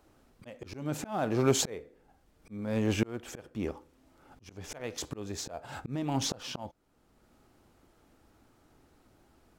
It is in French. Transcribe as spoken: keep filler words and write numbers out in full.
Mais je me fais mal, je le sais, mais je veux te faire pire. Je vais faire exploser ça, même en sachant.